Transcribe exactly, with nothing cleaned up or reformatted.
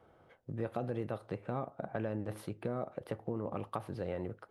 بقدر ضغطك على نفسك تكون القفزة، يعني